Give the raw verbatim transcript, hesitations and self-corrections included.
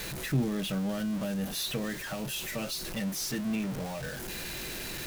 tours are run by the Historic House Trust and Sydney Water.